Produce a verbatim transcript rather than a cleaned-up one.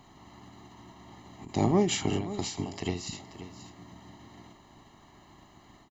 давай шрека смотреть